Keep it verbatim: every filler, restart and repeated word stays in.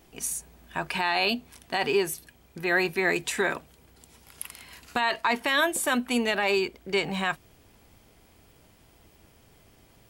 Okay, that is very, very true. But I found something that I didn't have.